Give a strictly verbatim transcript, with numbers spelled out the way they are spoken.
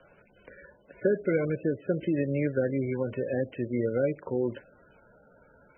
Third parameter is simply the new value you want to add to the array called